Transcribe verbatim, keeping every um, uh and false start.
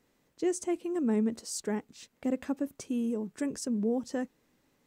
Just taking a moment to stretch, get a cup of tea or drink some water